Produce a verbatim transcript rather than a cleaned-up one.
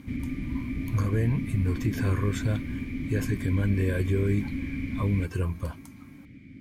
Gavin hipnotiza a Rosa y hace que mande a Joey a una trampa.